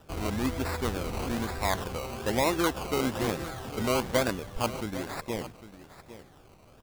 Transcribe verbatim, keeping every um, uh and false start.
and remove the stinger as soon as possible. The longer it stays in, the more venom it pumps into your skin.